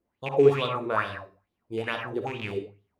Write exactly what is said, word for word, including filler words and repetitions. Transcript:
เพราะกูชวนมึงมา งี้นะ กูจะพูดงี้